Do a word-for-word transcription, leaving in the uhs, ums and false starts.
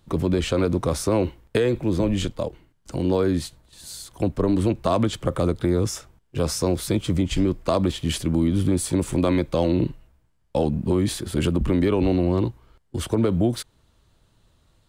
O que eu vou deixar na educação é a inclusão digital. Então nós compramos um tablet para cada criança. Já são cento e vinte mil tablets distribuídos do ensino fundamental um ao dois, ou seja, do primeiro ao nono ano. Os Chromebooks